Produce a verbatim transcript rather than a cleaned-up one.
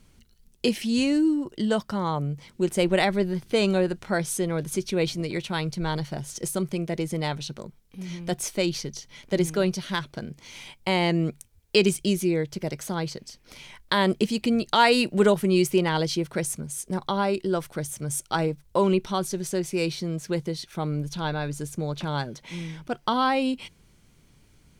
if you look on, we'll say whatever the thing or the person or the situation that you're trying to manifest is something that is inevitable, mm-hmm. that's fated, that mm-hmm. is going to happen, um, it is easier to get excited. And if you can, I would often use the analogy of Christmas. Now, I love Christmas. I've only positive associations with it from the time I was a small child. Mm. But I...